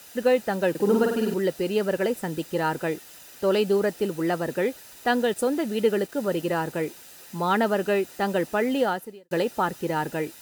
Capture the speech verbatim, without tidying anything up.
இவர்கள் தங்கள் குடும்பத்தில் உள்ள பெரியவர்களை சந்திக்கிறார்கள். தொலைதூரத்தில் உள்ளவர்கள் தங்கள் சொந்த வீடுகளுக்கு வருகிறார்கள். மாணவர்கள் தங்கள் பள்ளி ஆசிரியர்களை பார்க்கிறார்கள்.